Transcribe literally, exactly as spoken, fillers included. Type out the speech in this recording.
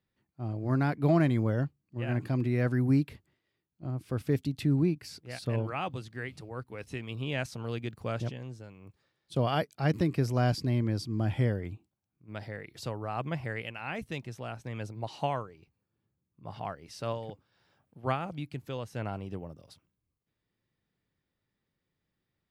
Uh, we're not going anywhere. We're yeah. going to come to you every week uh, for fifty-two weeks. Yeah, so, and Rob was great to work with. I mean, he asked some really good questions. Yep. and So I, I think his last name is Meharry. Meharry. So Rob Meharry. And I think his last name is Meharry. Meharry. So, okay. Rob, you can fill us in on either one of those.